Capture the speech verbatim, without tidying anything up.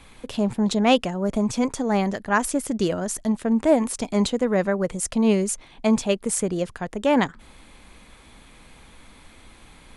came from Jamaica with intent to land at Gracias a Dios and from thence to enter the river with his canoes and take the city of Cartagena.